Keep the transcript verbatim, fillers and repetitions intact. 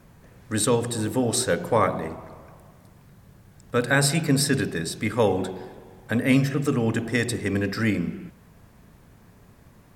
resolved to divorce her quietly. But as he considered this, behold, an angel of the Lord appeared to him in a dream.